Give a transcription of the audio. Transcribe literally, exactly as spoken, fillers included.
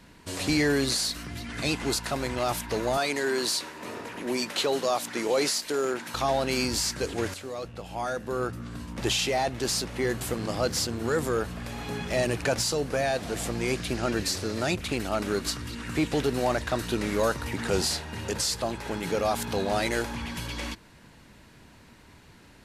Piers, paint was coming off the liners. We killed off the oyster colonies that were throughout the harbor. The shad disappeared from the Hudson River, and it got so bad that from the eighteen hundreds to the nineteen hundreds, people didn't want to come to New York because it stunk when you got off the liner.